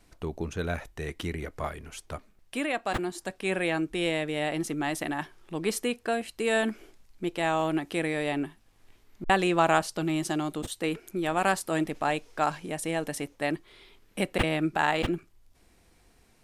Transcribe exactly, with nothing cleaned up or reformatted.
tapahtuu, kun se lähtee kirjapainosta? Kirjapainosta Kirjan Tie vie ensimmäisenä logistiikkayhtiöön, mikä on kirjojen välivarasto niin sanotusti ja varastointipaikka ja sieltä sitten eteenpäin.